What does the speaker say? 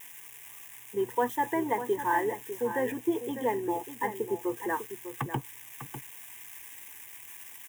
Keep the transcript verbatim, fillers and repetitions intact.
Les trois chapelles latérales sont ajoutées également à cette époque-là.